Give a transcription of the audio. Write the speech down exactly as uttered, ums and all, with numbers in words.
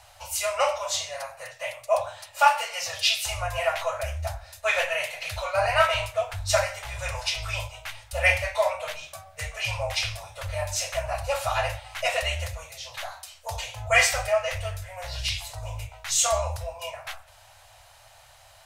Non considerate il tempo, fate gli esercizi in maniera corretta, poi vedrete che con l'allenamento sarete più veloci, quindi tenete conto di, del primo circuito che siete andati a fare e vedete poi i risultati. Ok, questo abbiamo detto è il primo esercizio, quindi solo pugni in avanti.